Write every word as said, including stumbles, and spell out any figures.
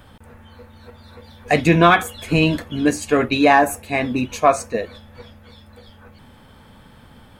I do not think Mister Diaz can be trusted.